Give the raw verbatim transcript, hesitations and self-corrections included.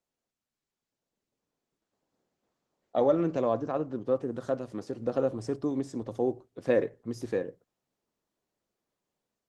اولا انت لو عديت عدد البطولات اللي ده خدها في مسيرته، ده خدها في مسيرته، ميسي متفوق، فارق، ميسي فارق.